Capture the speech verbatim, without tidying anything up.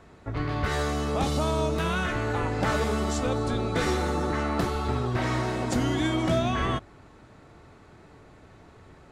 Up all night, I haven't slept in